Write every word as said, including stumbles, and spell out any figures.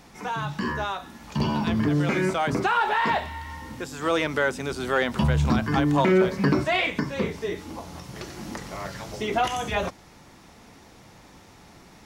Stop, stop. I'm, I'm really sorry. Stop it! This is really embarrassing. This is very unprofessional. I, I apologize. Steve, Steve, Steve. Steve, how long have you had